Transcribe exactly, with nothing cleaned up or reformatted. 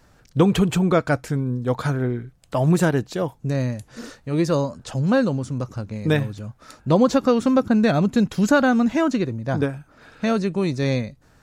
농촌 총각 같은 역할을 너무 잘했죠. 네. 여기서 정말 너무 순박하게 네. 나오죠. 너무 착하고 순박한데 아무튼 두 사람은 헤어지게 됩니다. 네. 헤어지고 이제